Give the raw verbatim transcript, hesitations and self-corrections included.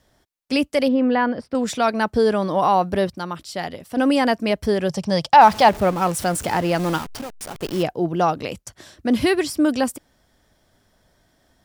Glitter i himlen, storslagna pyron och avbrutna matcher. Fenomenet med pyroteknik ökar på de allsvenska arenorna trots att det är olagligt. Men hur smugglas det